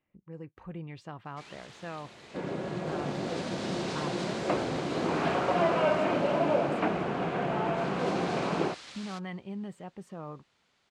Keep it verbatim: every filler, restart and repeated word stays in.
really putting yourself out there. So, um, you know, and then in this episode,